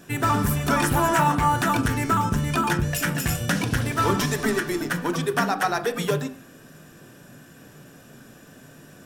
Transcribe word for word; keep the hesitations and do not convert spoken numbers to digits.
Ojú de bini bini, ojú de bala bala, baby, you're the